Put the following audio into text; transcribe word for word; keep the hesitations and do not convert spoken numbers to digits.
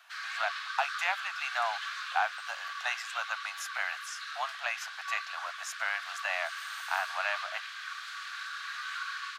Well, I definitely know uh, the places where there have been spirits. One place in particular where the spirit was there and whatever. It,